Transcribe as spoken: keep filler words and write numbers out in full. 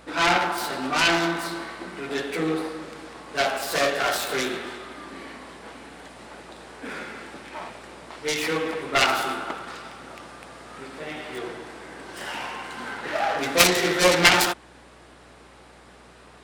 hearts and minds to the truth that set us free. Bishop Ubansi, we thank you. We thank you very much.